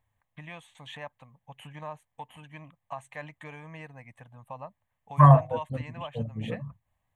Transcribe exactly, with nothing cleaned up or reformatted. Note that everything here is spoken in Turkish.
biliyorsun şey yaptım. otuz gün as- otuz gün askerlik görevimi yerine getirdim falan. O Ha, yüzden bu evet, hafta ne yeni demiş başladım oldu işe. ya.